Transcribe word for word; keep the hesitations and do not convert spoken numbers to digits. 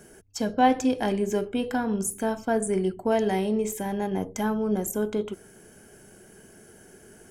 Chapati alizopika Mustafa zilikuwa laini sana na tamu na sote tu